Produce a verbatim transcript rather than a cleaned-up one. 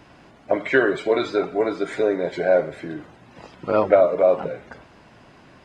I'm curious. What is the what is the feeling that you have if you well, about about that?